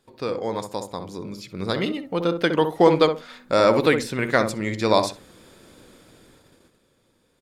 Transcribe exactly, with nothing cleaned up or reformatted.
Он остался там ну, типа, на замене, вот этот игрок Honda. В итоге с американцем у них дела